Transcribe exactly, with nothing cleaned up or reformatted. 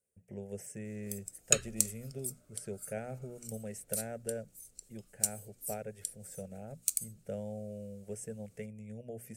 Você está dirigindo o seu carro numa estrada e o carro para de funcionar, então você não tem nenhuma oficina